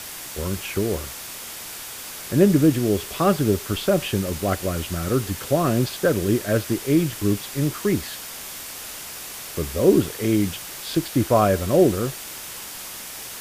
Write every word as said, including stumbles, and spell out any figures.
weren't sure. An individual's positive perception of Black Lives Matter declined steadily as the age groups increased. For those aged sixty-five and older,